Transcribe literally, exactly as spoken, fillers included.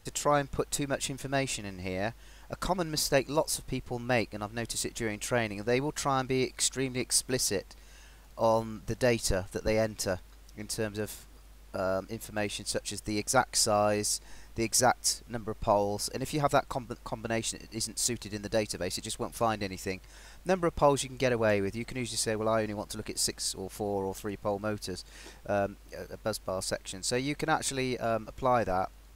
to try and put too much information in here. A common mistake lots of people make, and I've noticed it during training, they will try and be extremely explicit on the data that they enter in terms of um, information such as the exact size, the exact number of poles, and if you have that comb combination that isn't suited in the database, it just won't find anything. Number of poles you can get away with. You can usually say, well, I only want to look at six or four or three pole motors, um, a bus bar section. So you can actually um, apply that